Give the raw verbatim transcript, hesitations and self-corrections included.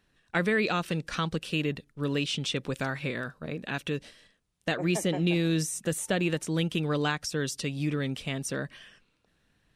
our very often complicated relationship with our hair, right? After that recent news, the study that's linking relaxers to uterine cancer.